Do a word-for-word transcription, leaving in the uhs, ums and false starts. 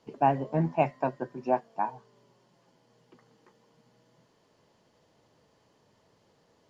by the impact of the projectile.